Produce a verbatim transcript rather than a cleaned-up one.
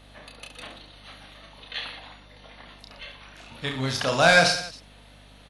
It was the last